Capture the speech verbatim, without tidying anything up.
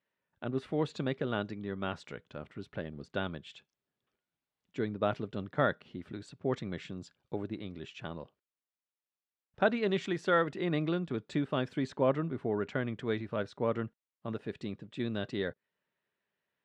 and was forced to make a landing near Maastricht after his plane was damaged. During the Battle of Dunkirk, he flew supporting missions over the English Channel. Paddy initially served in England with two fifty-three Squadron before returning to eighty-five Squadron on the fifteenth of June that year.